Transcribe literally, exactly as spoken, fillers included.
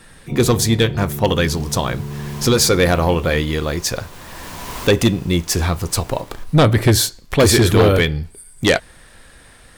because obviously you don't have holidays all the time. So let's say they had a holiday a year later, they didn't need to have the top up. No, because places were been yeah.